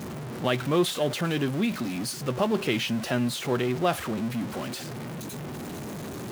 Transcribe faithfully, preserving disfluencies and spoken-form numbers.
Like most alternative weeklies, the publication tends toward a left-wing viewpoint.